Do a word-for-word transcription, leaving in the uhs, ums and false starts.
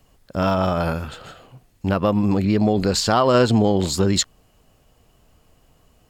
Uh, anàvem, hi havia moltes sales, molts de discos